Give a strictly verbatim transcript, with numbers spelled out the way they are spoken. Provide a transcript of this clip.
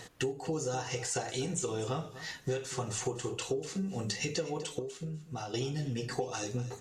Docosahexaensäure wird von phototrophen und heterotrophen marinen Mikroalgen